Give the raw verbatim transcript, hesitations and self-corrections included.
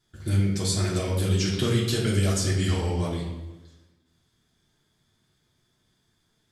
Neviem, to sa nedá oddeliť, že ktorí tebe viacej vyhovovali?